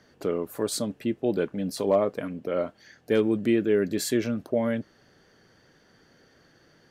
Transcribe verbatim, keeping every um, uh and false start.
Uh, for some people that means a lot, and uh, that would be their decision point.